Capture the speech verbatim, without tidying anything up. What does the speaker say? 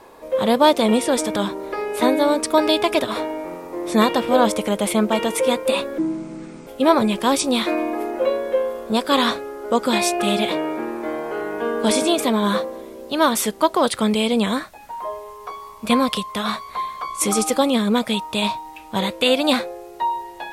アルバイトでミスをしたと散々落ち込んでいたけど、その後フォローしてくれた先輩と付き合って、今もにゃかうしにゃ。にゃから僕は知っている。ご主人様は今はすっごく落ち込んでいるにゃ。でもきっと数日後にはうまくいって笑っているにゃ。